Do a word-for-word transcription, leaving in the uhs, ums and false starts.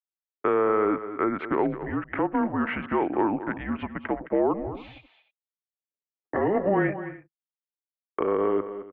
Uh, and it's got a weird cover where she's got her little ears have become horns. Oh boy. Uh,